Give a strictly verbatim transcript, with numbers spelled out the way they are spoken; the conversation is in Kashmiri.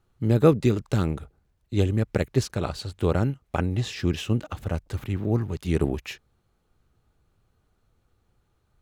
مےٚ گوٚو دل تنگ ییٚلہ مےٚ پریکٹس کلاسس دوران پننس شُرۍ سنٛد افراتفری وول وتیرٕ وُچھ۔